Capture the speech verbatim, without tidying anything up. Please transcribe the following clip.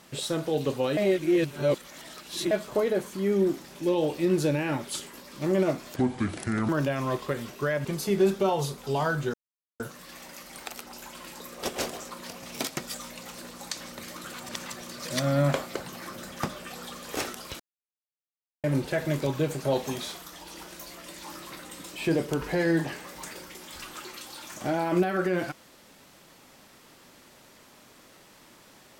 simple device. It, it, uh, so you have quite a few little ins and outs. I'm gonna put the camera down real quick and grab. You can see this bell's larger. Uh, having technical difficulties. Should have prepared. Uh, I'm never gonna.